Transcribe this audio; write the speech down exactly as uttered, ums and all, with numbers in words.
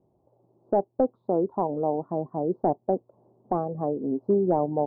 石壁水塘路係喺石壁，但係唔知有冇